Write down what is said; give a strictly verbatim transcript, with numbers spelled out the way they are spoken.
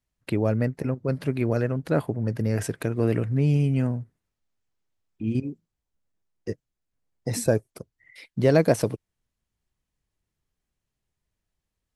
Que igualmente lo encuentro que igual era un trabajo, porque me tenía que hacer cargo de los niños y... e- Exacto. Ya la casa,